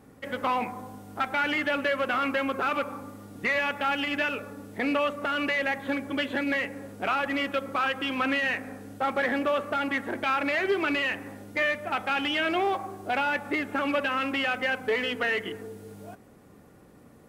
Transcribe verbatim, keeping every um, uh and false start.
एक कौम अकाली दल दे विधान के मुताबिक जे अकाली दल हिंदुस्तान के इलैक्शन कमीशन ने राजनीतिक पार्टी मने तो फिर हिंदुस्तान की सरकार ने यह भी मने कि अकालियां नूं राजसी संविधान की आग्या देनी पड़ेगी।